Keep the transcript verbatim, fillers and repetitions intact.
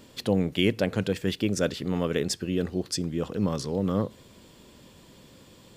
Richtung geht, dann könnt ihr euch vielleicht gegenseitig immer mal wieder inspirieren, hochziehen, wie auch immer so, ne?